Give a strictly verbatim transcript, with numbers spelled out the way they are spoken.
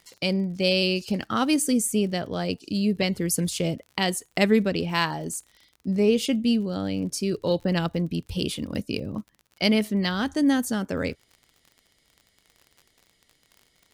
and they can obviously see that like you've been through some shit, as everybody has, they should be willing to open up and be patient with you. And if not, then that's not the right